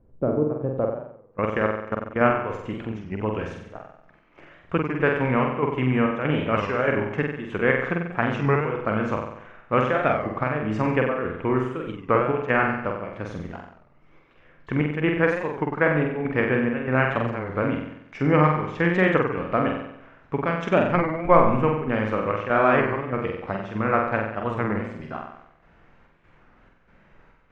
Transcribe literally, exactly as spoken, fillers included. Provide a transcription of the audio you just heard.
라고 답했다. 러시아 경기한 머스티 통신이 보도했습니다. 푸틴 대통령 또 김 위원장이 러시아의 로켓 기술에 큰 관심을 보였다면서 러시아가 북한의 위성 개발을 도울 수 있다고 제안했다고 밝혔습니다. 드미트리 페스코프 크렘린궁 대변인은 이날 정상회담이 중요하고 실질적이었다며 북한 측은 항공과 운송 분야에서 러시아와의 협력에 관심을 나타냈다고 설명했습니다.